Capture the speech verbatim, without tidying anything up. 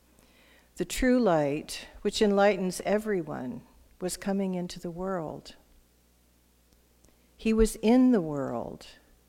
The true light, which enlightens everyone, was coming into the world. He was in the world,